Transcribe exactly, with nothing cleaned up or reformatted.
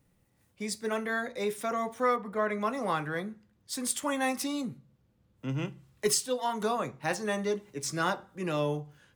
He's been under a federal probe regarding money laundering since twenty nineteen. Mm-hmm. It's still ongoing. Hasn't ended. It's not, you know,